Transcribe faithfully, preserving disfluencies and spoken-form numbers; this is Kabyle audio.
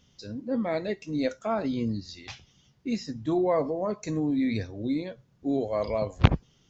Lameɛna akken yeqqar yinzi, iteddu waḍu akken ur yehwi i uɣerrabu.